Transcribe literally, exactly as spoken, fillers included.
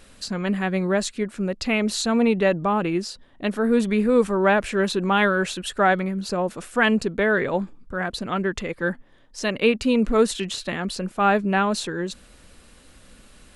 Women having rescued from the Thames so many dead bodies, and for whose behoof a rapturous admirer subscribing himself a friend to burial, perhaps an undertaker, sent eighteen postage stamps and five nausers.